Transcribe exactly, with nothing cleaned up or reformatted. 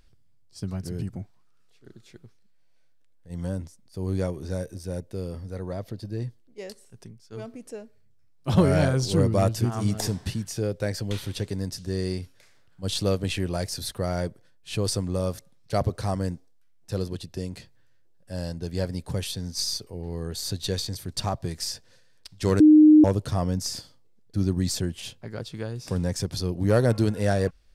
Just invite Good. some people. True, true. Amen. So we got is that is that uh, is that a wrap for today? Yes, I think so. We're on pizza. Oh, yeah, right, that's true. We're about to I'm eat like... some pizza. Thanks so much for checking in today. Much love. Make sure you like, subscribe, show some love, drop a comment, tell us what you think. And if you have any questions or suggestions for topics, Jordan, all the comments, do the research. I got you guys. For next episode. We are going to do an A I episode.